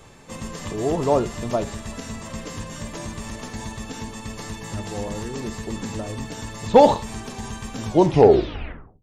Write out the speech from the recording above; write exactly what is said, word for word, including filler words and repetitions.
Oh, lol, bin weit. Jawohl, jetzt unten bleiben. Hoch! Runter!